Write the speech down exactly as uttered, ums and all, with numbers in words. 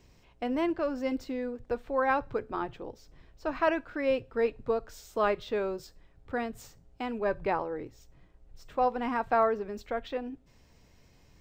and then goes into the four output modules. So how to create great books, slideshows, prints, and web galleries. It's twelve and a half hours of instruction.